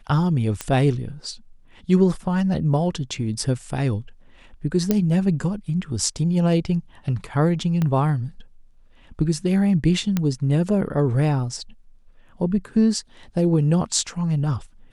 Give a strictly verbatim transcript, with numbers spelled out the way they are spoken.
army of failures, you will find that multitudes have failed because they never got into a stimulating, encouraging environment, because their ambition was never aroused, or because they were not strong enough